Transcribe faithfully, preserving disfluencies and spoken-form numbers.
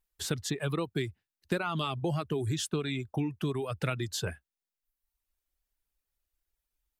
v srdci Evropy, která má bohatou historii, kulturu a tradice.